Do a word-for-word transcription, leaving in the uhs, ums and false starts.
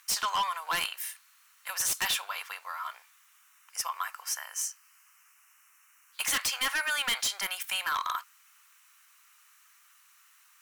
stood along on a wave. It was a special wave we were on, is what Michael says. Except he never really mentioned any female art.